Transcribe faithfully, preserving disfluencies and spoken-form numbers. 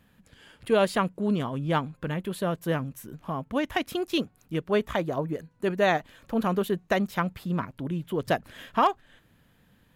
就要像孤鸟一样，本来就是要这样子，不会太亲近，也不会太遥远，对不对？通常都是单枪匹马独立作战。好，